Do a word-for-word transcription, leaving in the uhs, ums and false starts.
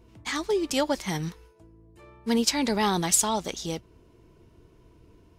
How will you deal with him?" When he turned around, I saw that he had